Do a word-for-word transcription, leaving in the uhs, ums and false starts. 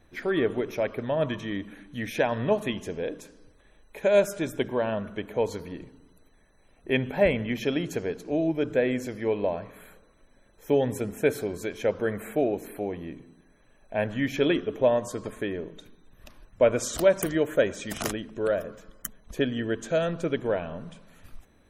The tree of which I commanded you, you shall not eat of it. Cursed is the ground because of you. In pain you shall eat of it all the days of your life. Thorns and thistles it shall bring forth for you, and you shall eat the plants of the field. By the sweat of your face you shall eat bread, till you return to the ground,